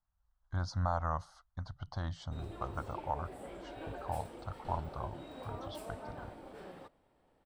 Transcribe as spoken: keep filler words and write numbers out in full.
It is a matter of interpretation whether the art should be called taekwondo retrospectively.